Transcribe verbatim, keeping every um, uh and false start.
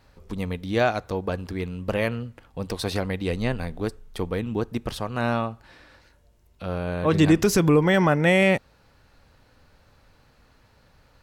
punya media atau bantuin brand untuk sosial medianya. Nah gue cobain buat di personal. Uh, oh dengan... jadi tuh sebelumnya Mane